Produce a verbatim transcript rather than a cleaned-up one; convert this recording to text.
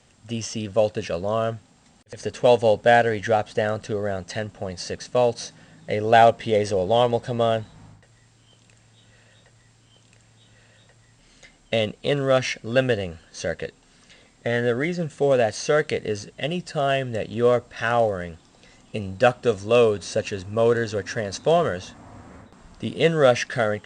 D C voltage alarm. If the twelve volt battery drops down to around ten point six volts, a loud piezo alarm will come on. An inrush limiting circuit. And the reason for that circuit is any time that you're powering inductive loads such as motors or transformers, the inrush current